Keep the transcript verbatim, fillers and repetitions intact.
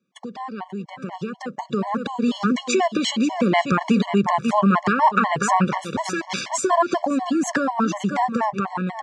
Președintele partidului Partidul Alexandru Stănescu s-a arătat convins că majoritatea